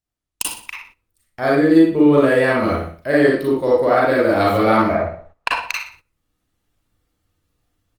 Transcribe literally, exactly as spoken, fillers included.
Alilikpo le yame eye to kɔkɔ aɖe le ave la me.